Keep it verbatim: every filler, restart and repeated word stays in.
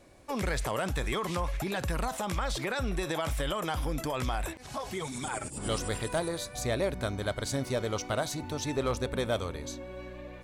Un restaurante diurno y la terraza más grande de Barcelona junto al mar. Opium Mar. Los vegetales se alertan de la presencia de los parásitos y de los depredadores.